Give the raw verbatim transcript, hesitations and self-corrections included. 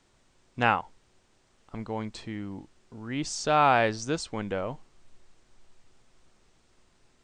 Now, I'm going to resize this window